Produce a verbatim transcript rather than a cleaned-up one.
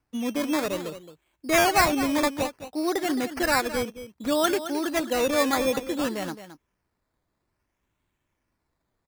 മുതിർന്നവരല്ലേ, ദയവായി നിങ്ങളൊക്കെ കൂടുതൽ മെച്ചുറാവുകയും ജോലി കൂടുതൽ ഗൗരവമായി എടുക്കുകയും വേണം.